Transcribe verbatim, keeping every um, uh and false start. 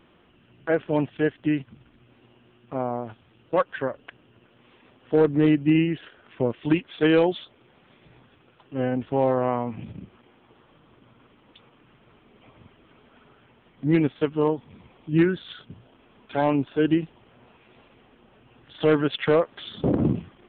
F one fifty uh, work truck. Ford made these for fleet sales and for um, municipal use, town and city, service trucks.